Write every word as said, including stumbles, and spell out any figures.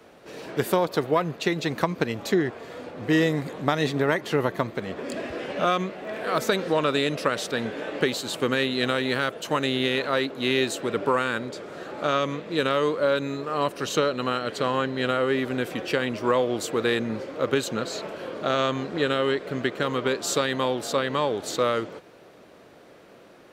The thought of one, changing company, and two, being managing director of a company? Um, I think one of the interesting pieces for me, you know, you have twenty-eight years with a brand, um, you know, and after a certain amount of time, you know, even if you change roles within a business, um, you know, it can become a bit same old, same old. So